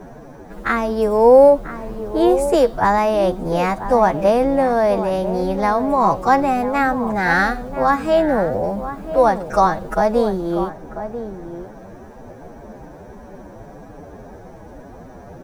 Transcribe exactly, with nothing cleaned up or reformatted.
อายุยี่สิบอะไรอย่างเงี้ยตรวจได้เลยอะไรอย่างนี้แล้วหมอก็แนะนำนะว่าให้หนูตรวจก่อนก็ดี